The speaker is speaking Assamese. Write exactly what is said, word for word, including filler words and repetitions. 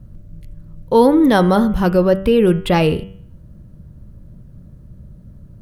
ওম নমঃ ভগৱতে ৰুদ্ৰায়ে।